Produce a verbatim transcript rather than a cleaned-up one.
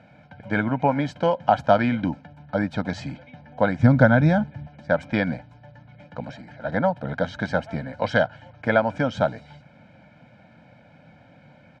Del Grupo Mixto hasta Bildu ha dicho que sí. Coalición Canaria se abstiene. Como si dijera que no, pero el caso es que se abstiene. O sea, que la moción sale.